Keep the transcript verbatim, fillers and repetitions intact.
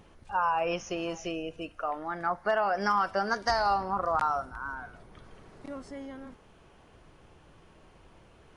Ay, sí, sí, sí, cómo no, pero nosotros no te hemos robado nada. Yo sé, yo no.